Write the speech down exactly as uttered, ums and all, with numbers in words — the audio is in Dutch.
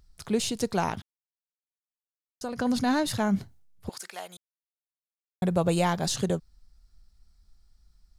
Het klusje te klaar. Zal ik anders naar huis gaan? Vroeg de kleine. Maar de Baba Yaga schudde.